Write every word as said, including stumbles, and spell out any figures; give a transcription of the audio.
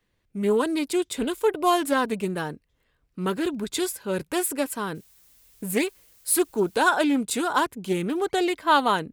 میون نیٚچُو چھُنہٕ فٹ بال زیادٕ گنٛدان مگر بہٕ چھُس حیرتس گژھان ز سُہ کوٗتاہ علم چھ اتھ گیمِہ متعلق ہاوان۔